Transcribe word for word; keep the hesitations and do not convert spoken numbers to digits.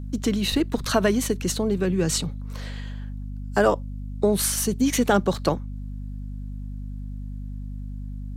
quitté l'I F E pour travailler cette question de l'évaluation. Alors, on s'est dit que c'était important.